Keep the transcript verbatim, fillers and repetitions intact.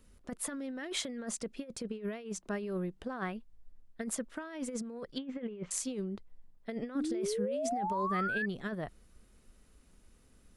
But some emotion must appear to be raised by your reply, and surprise is more easily assumed and not less reasonable than any other.